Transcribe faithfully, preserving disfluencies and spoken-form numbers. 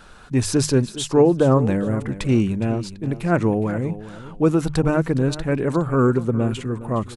The assistant strolled down there after tea and asked, in a casual way, whether the tobacconist had ever heard of the Master of Crockston.